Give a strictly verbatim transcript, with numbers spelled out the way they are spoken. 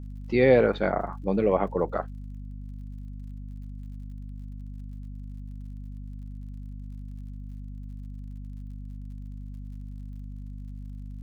tierra, o sea, ¿dónde lo vas a colocar?